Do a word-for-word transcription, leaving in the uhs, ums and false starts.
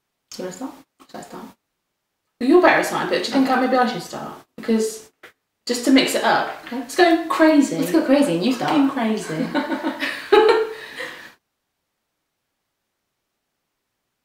You want to start? Should I start? You're better at starting, but do you think okay. maybe I should start? Because just to mix it up. Okay. Let's go crazy. Let's go crazy and you start. Fucking crazy.